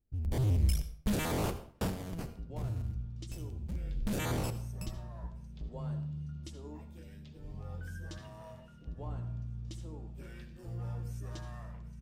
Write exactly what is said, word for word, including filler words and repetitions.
One, two, one, two, one, two.